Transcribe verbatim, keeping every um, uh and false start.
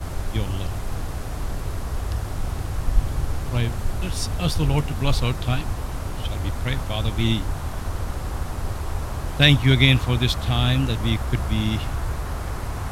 Yolla. Right, let's ask the Lord to bless our time. Shall we pray? Father, we thank you again for this time that we could be